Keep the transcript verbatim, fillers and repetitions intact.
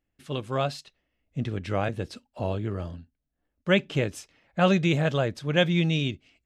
full of rust into a drive that's all your own. Brake kits, L E D headlights, whatever you need,